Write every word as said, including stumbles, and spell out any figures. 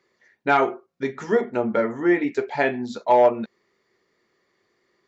Now, the group number really depends on